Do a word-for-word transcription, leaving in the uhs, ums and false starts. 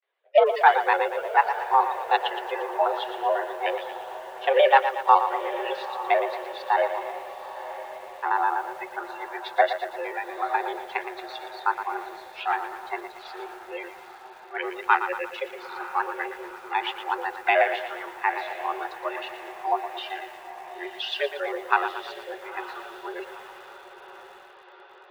Anytime I'm having a fast form that you do voice more information, to read up all the list medicine style. Uh, because you've expressed it to me that what I need tendency is psychology showing a tendency to when you find that the chip is upon your information, one that's bearish for your past, one that's bullish for your mortgage, you super in analysis that you have something with it.